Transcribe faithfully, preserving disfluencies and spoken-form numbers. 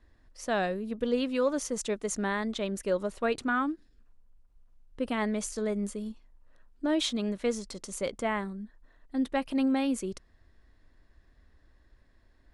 "So, you believe you're the sister of this man, James Gilverthwaite, ma'am?" began Mister Lindsay, motioning the visitor to sit down, and beckoning Maisie.